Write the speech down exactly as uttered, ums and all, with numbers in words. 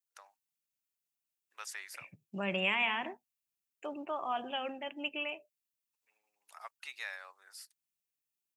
सकता हूँ। बस यही सब। बढ़िया यार, तुम तो ऑलराउंडर निकले। आपकी क्या है हॉबीज?